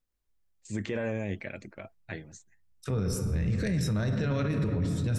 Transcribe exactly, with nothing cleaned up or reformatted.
続けられないからとかありますね。そうですね。いかにその相手の悪いところを引き出